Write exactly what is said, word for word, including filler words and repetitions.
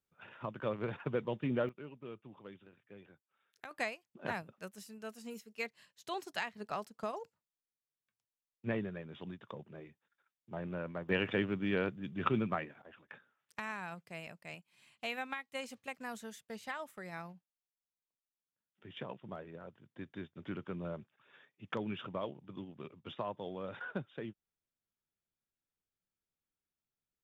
had ik al werd wel tienduizend euro toegewezen gekregen. Oké, okay. nou, dat is, dat is niet verkeerd. Stond het eigenlijk al te koop? Nee, nee, nee, dat stond niet te koop, nee. Mijn, uh, mijn werkgever, die, die, die gunde het mij eigenlijk. Ah, oké, okay, oké. Okay. Hey, wat maakt deze plek nou zo speciaal voor jou? Speciaal voor mij, ja. Dit, dit is natuurlijk een uh, iconisch gebouw. Ik bedoel, het bestaat al uh, zeven